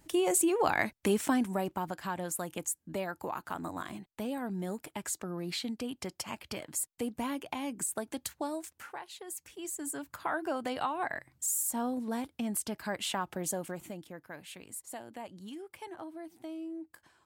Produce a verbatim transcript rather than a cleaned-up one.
lucky as you are. They find ripe avocados like it's their guac on the line. They are milk expiration date detectives. They bag eggs like the twelve precious pieces of cargo they are. So let Instacart shoppers overthink your groceries so that you can overthink